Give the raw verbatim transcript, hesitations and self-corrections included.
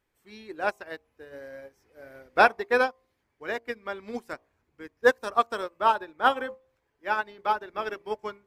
في لسعه برد كده ولكن ملموسه، بتكتر اكتر بعد المغرب. يعني بعد المغرب ممكن